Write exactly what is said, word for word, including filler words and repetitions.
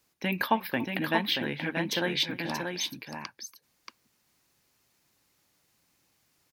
then coughing, then and eventually coughing, her ventilation, ventilation collapsed. collapsed.